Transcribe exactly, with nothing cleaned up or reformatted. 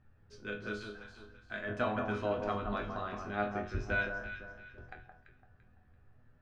That that's I I tell 'em about this all the time with my clients and athletes is that